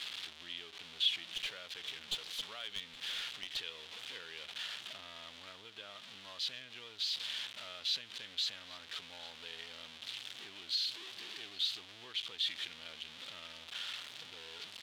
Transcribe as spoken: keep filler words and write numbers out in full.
to reopen the street to traffic, and it's a thriving retail area. Um, when I lived out in Los Angeles, uh, same thing with Santa Monica Mall. They, um, it was it was the worst place you can imagine. Uh, the